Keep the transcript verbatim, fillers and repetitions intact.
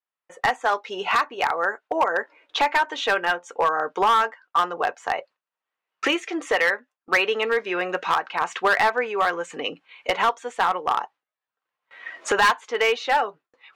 S L P Happy Hour, or check out the show notes or our blog on the website. Please consider rating and reviewing the podcast wherever you are listening. It helps us out a lot. So that's today's show.